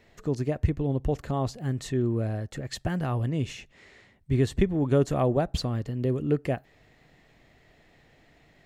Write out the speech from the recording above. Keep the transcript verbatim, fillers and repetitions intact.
difficult to get people on the podcast and to uh, to expand our niche, because people will go to our website and they would look at